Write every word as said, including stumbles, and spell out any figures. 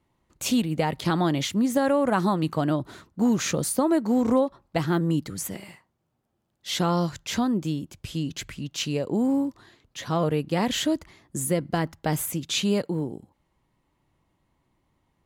تیری در کمانش میذاره و رها میکنه و گوش و سم گور رو به هم میدوزه. شاه چون دید پیچ پیچی او، چاره‌گر شد ز بد بسیچی او.